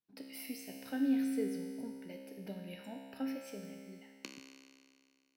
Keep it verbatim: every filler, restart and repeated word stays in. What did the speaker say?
fut sa première saison complète dans les rangs professionnels.